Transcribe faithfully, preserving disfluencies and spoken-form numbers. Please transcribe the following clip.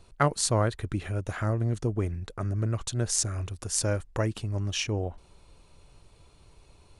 Outside could be heard the howling of the wind and the monotonous sound of the surf breaking on the shore.